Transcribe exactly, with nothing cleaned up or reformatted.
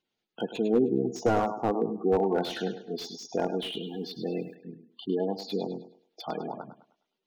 A Canadian-style pub and grill restaurant was established in his name in Keohstung, Taiwan.